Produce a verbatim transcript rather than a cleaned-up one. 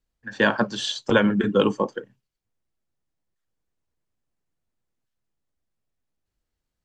إن فيها محدش طلع من البيت بقاله فترة يعني.